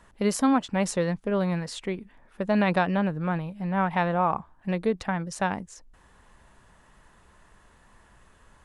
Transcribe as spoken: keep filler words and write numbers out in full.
It is so much nicer than fiddling in the street, for then I got none of the money, and now I have it all, and a good time besides.